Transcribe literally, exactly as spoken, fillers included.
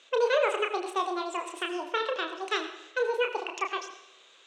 And these animals have not been disturbed in their resorts for some years for a comparatively time, and it is not difficult to approach.